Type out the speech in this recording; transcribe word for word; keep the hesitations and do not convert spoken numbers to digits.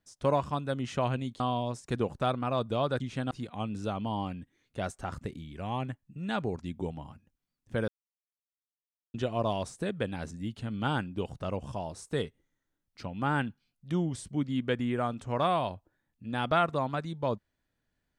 تو را خواندمی شاه نیکناس، که دختر مرا دادتی شناختی آن زمان، که از تخت ایران نبردی گمان. فرستنج آراسته به نزدیک من، دختر و خواسته. چون من دوست بودی بدیران تو را، نبرد آمدی با